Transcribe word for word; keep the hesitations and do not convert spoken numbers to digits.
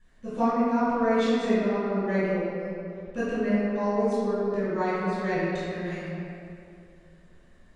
The farming operations had gone on regularly, but the men always worked their rifles ready to their hand.